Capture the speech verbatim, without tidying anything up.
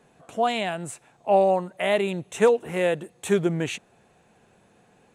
plans on adding tilt head to the machine.